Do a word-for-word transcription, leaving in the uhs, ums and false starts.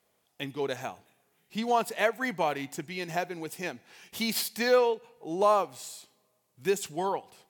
and go to hell. He wants everybody to be in heaven with him. He still loves this world.